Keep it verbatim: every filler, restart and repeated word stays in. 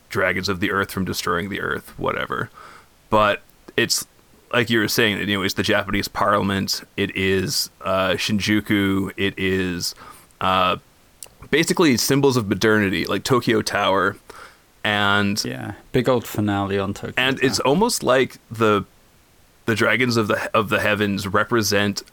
dragons of the earth from destroying the earth, whatever. But it's like you were saying, you know, it's the Japanese Parliament. It is uh, Shinjuku. It is uh, basically symbols of modernity, like Tokyo Tower. And yeah, big old finale on Tokyo. And Tower. It's almost like the the dragons of the of the heavens represent